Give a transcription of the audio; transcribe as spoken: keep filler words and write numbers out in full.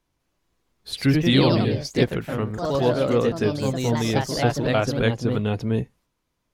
Struthiomians differed from close relatives only in certain aspects of anatomy.